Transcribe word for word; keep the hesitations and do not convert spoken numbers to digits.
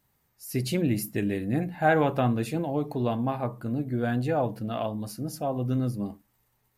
Seçim listelerinin her vatandaşın oy kullanma hakkını güvence altına almasını sağladınız mı?